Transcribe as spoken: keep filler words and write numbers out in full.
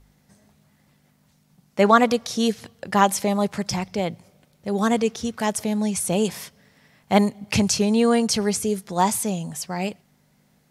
They wanted to keep God's family protected. They wanted to keep God's family safe and continuing to receive blessings, right?